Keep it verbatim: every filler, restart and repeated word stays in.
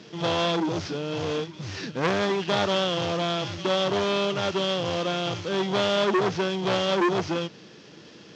حسین ای قرارم دار و ندارم ای وای حسین وای حسین